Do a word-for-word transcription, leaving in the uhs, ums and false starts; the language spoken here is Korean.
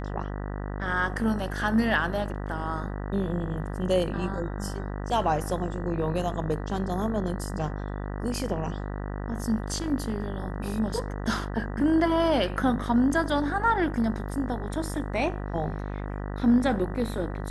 좋아. 아, 그러네. 간을 안 해야겠다. 응, 응, 응. 근데 이거 아, 진짜 맛있어가지고 여기다가 맥주 한잔 하면은 진짜 끝이더라. 아, 진짜 침 질질러. 너무 맛있겠다. 근데 그냥 감자전 하나를 그냥 부친다고 쳤을 때 어. 감자 몇 개 써야 되지?